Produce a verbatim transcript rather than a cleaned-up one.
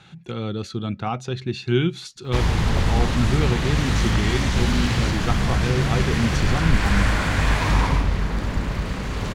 äh, dass du dann tatsächlich hilfst, äh, auf eine höhere Ebene zu gehen, um äh, die Sachverhalte im Zusammenhang